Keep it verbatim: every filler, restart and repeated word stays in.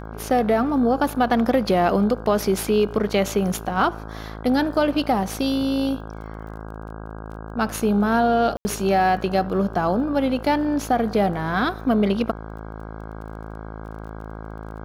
sedang membuka kesempatan kerja untuk posisi purchasing staff dengan kualifikasi maksimal usia tiga puluh tahun, pendidikan sarjana, memiliki